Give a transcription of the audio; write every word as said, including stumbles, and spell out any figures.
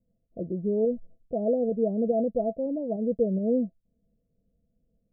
ஐயோ, காலாவதி ஆனதானு பார்க்காம வாங்கிட்டேனே.